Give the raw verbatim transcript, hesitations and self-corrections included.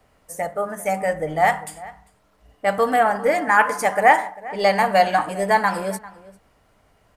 எப்பவுமே சேர்க்கறது இல்லை. எப்பவுமே வந்து நாட்டு சக்கரை இல்லைன்னா வெல்லம் இதுதான் நாங்கள் யூஸ்